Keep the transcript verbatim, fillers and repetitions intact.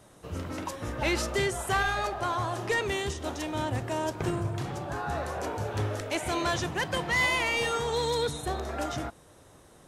Este samba que misto de maracatu, esse samba de preto veio, samba de